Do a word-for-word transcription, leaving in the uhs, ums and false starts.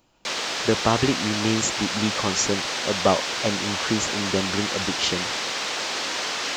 The public remains deeply concerned about an increase in gambling addiction.